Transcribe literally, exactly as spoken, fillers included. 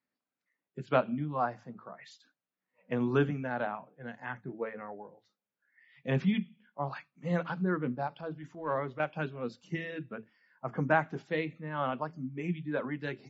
It's about new life in Christ and living that out in an active way in our world. And if you are like, man, I've never been baptized before, or I was baptized when I was a kid, but I've come back to faith now, and I'd like to maybe do that rededication.